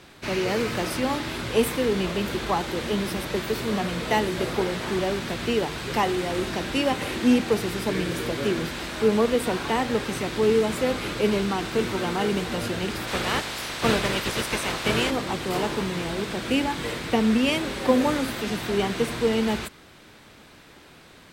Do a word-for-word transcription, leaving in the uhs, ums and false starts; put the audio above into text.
Calidad de educación este dos mil veinticuatro en los aspectos fundamentales de cobertura educativa, calidad educativa y procesos administrativos. Pudimos resaltar lo que se ha podido hacer en el marco del programa de alimentación escolar, con los beneficios que se han tenido a toda la comunidad educativa, también cómo nuestros estudiantes pueden acceder